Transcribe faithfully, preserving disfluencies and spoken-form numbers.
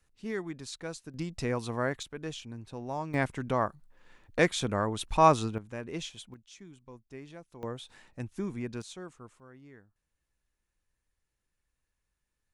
Here we discuss the details of our expedition until long after dark. Exodar was positive that Ishis would choose both Dejah Thoris and Thuvia to serve her for a year.